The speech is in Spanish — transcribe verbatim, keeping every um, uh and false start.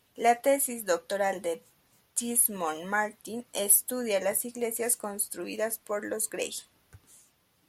La tesis doctoral de Desmond Martin estudia las iglesias construidas por los Grey.